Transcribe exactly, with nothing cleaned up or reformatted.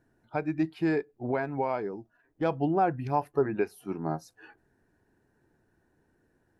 Hadi de ki When While. Ya bunlar bir hafta bile sürmez.